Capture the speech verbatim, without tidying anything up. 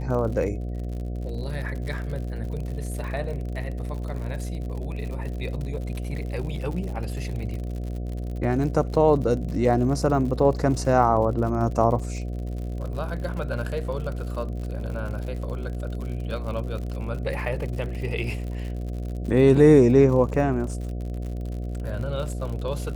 ولا ايه؟ والله يا حاج احمد، انا كنت لسه حالا قاعد بفكر مع نفسي، بقول الواحد بيقضي وقت كتير قوي قوي على السوشيال ميديا. يعني انت بتقعد قد- يعني مثلا بتقعد كام ساعة ولا ما تعرفش؟ والله يا حاج احمد، انا خايف اقول لك تتخض، يعني انا انا خايف اقول لك فتقول يا نهار ابيض، امال باقي حياتك بتعمل فيها ايه؟ ايه ليه ليه هو كام يا اسطى؟ يعني انا اصلا متوسط